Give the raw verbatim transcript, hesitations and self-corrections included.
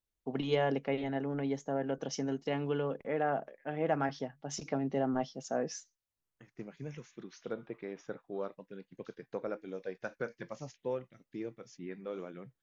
cubría, le caían al uno y ya estaba el otro haciendo el triángulo. Era, era magia, básicamente era magia, ¿sabes? ¿Te imaginas lo frustrante que es ser jugar contra un equipo que te toca la pelota y estás, per- te pasas todo el partido persiguiendo el balón?